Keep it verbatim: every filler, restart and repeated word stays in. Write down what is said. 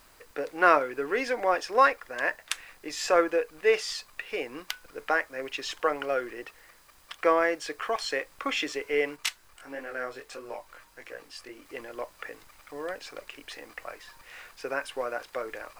But no, the reason why it's like that is so that this pin at the back there, which is sprung loaded, guides across it, pushes it in, and then allows it to lock against the inner lock pin. Alright, so that keeps it in place. So that's why that's bowed out